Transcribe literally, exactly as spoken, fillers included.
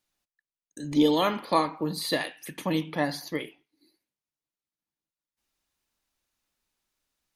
The alarm clock was set for twenty past three.